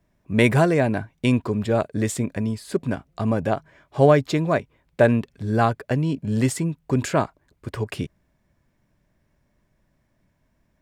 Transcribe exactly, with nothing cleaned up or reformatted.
ꯃꯦꯘꯥꯂꯌꯥꯅ ꯏꯪ ꯀꯨꯝꯖꯥ ꯂꯤꯁꯤꯡ ꯑꯅꯤ ꯁꯨꯞꯅ ꯑꯃꯗ ꯍꯋꯥꯏ ꯆꯦꯡꯋꯥꯏ ꯇꯟ ꯂꯥꯈ ꯑꯅꯤ ꯂꯤꯁꯤꯡ ꯀꯨꯟꯊ꯭ꯔꯥ ꯄꯨꯊꯣꯛꯈꯤ꯫